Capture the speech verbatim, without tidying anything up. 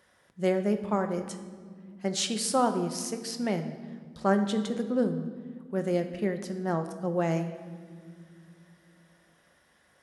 There they parted, and she saw these six men plunge into the gloom, where they appeared to melt away.